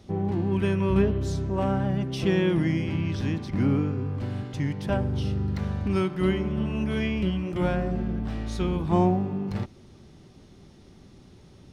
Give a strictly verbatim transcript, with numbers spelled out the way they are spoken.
Holding lips like cherries, it's good to touch the green, green grass of home.